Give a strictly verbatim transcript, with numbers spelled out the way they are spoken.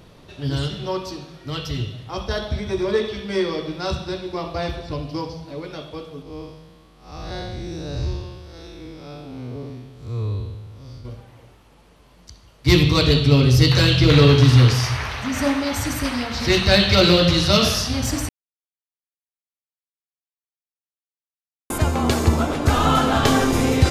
Uh-huh. You see nothing. Nothing. After three days, they only give me uh, the nurse let me go and buy some drugs. I went and bought for oh. oh. Give God the glory. Say thank you, Lord Jesus. Disons merci, Seigneur. Say thank you, Lord Jesus. Merci.